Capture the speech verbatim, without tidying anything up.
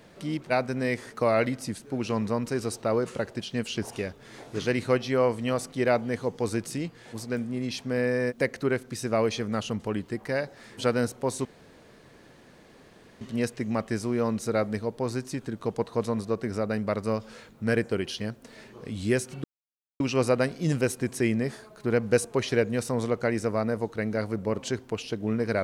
Radnych koalicji współrządzącej zostały praktycznie wszystkie. Jeżeli chodzi o wnioski radnych opozycji, uwzględniliśmy te, które wpisywały się w naszą politykę. W żaden sposób nie stygmatyzując radnych opozycji, tylko podchodząc do tych zadań bardzo merytorycznie. Jest dużo zadań inwestycyjnych, które bezpośrednio są zlokalizowane w okręgach wyborczych poszczególnych radnych.